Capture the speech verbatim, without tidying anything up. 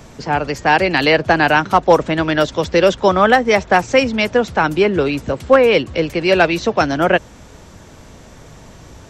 A pesar de estar en alerta naranja por fenómenos costeros con olas de hasta seis metros, también lo hizo. Fue él el que dio el aviso cuando no